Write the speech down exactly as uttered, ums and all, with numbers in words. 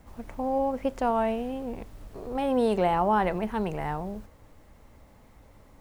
ขอโทษพี่จอยไม่มีอีกแล้วอ่ะเดี๋ยวไม่ทำอีกแล้ว